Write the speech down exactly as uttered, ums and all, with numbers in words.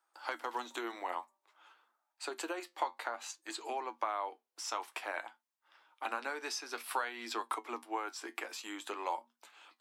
Hope everyone's doing well. So today's podcast is all about self-care. And I know this is a phrase or a couple of words that gets used a lot.